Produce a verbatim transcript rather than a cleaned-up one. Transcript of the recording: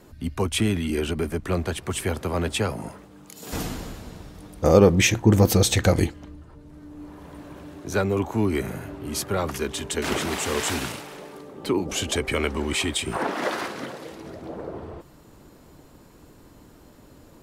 I pocięli je, żeby wyplątać poćwiartowane ciało. A robi się kurwa coraz ciekawiej. Zanurkuję i sprawdzę, czy czegoś nie przeoczyli. Tu przyczepione były sieci.